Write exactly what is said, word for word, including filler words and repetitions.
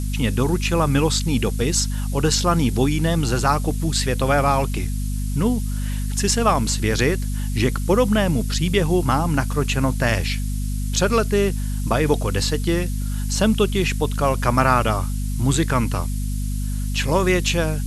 doručila milostný dopis odeslaný vojínem ze zákopů světové války. Nu, chci se vám svěřit, že k podobnému příběhu mám nakročeno též. Před lety, baj oko deseti, jsem totiž potkal kamaráda, muzikanta. Člověče,